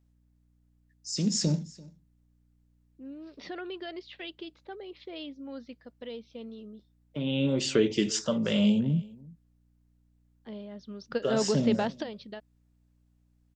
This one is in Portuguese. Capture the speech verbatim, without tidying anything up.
Sim, sim. Hum, se eu não me engano, Stray Kids também fez música pra esse anime. Tem o Stray Kids também. É, as músicas Então, eu gostei assim, bastante da.